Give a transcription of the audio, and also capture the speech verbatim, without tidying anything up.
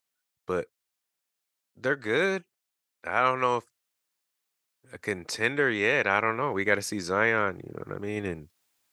but they're good. I don't know if a contender yet. I don't know. We got to see Zion. You know what I mean? And